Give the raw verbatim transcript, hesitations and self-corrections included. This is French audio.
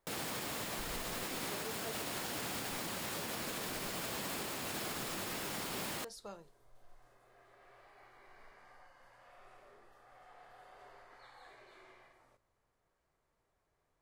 La soirée.